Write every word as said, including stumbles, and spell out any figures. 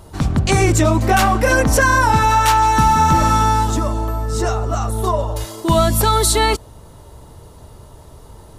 依旧高歌唱，就下拉索。我从学